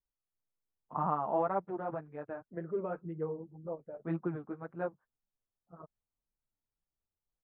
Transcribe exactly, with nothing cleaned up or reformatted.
हाँ, ऑरा पूरा बन गया था। बिल्कुल बात नहीं किया, वो गुंगा होता है। बिल्कुल बिल्कुल, मतलब हाँ।